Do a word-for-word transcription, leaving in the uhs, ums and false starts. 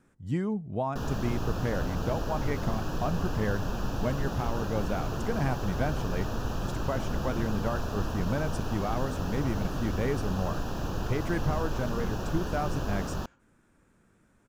You want to be prepared. You don't want to get caught unprepared when your power goes out. It's going to happen eventually. Just a question of whether you're in the dark for a few minutes, a few hours, or maybe even a few days or more. Patriot Power Generator two thousand X